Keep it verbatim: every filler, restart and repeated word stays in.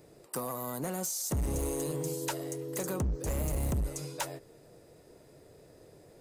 Ko nalasing kagabi